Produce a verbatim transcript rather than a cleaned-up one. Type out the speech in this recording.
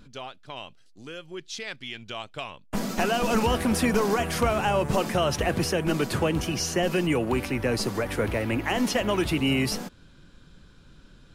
dot com. live with champion dot com. Hello and welcome to the Retro Hour podcast, episode number twenty-seven, your weekly dose of retro gaming and technology news.